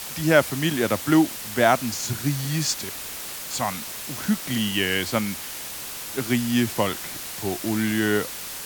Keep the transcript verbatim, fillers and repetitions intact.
de her familier, der blev verdens rigeste, sådan uhyggelige, sådan rige folk på olie